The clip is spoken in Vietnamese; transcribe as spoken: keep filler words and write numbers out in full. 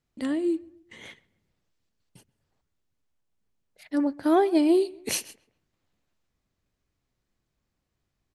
Đấy, sao mà khó vậy?